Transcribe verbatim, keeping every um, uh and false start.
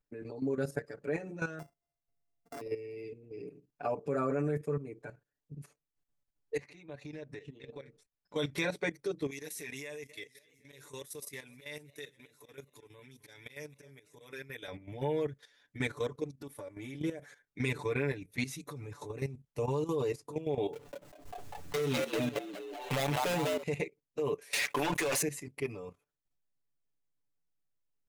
El Momura hasta que aprenda. Eh, ah, por ahora no hay formita. Es que imagínate, en cual- cualquier aspecto de tu vida sería de que mejor socialmente, mejor económicamente, mejor en el amor, mejor con tu familia, mejor en el físico, mejor en todo. Es como el, el plan perfecto. ¿Cómo que vas a decir que no?